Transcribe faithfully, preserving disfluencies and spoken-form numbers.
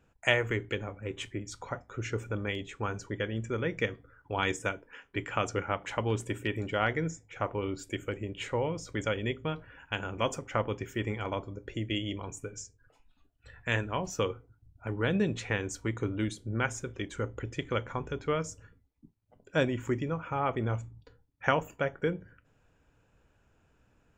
every bit of H P is quite crucial for the mage once we get into the late game. Why is that? Because we have troubles defeating dragons, troubles defeating trolls without Enigma, and lots of trouble defeating a lot of the PvE monsters. And also, a random chance we could lose massively to a particular counter to us, and if we did not have enough health back then,